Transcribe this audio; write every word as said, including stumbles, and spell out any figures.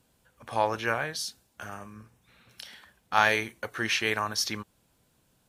apologize. Um, I appreciate honesty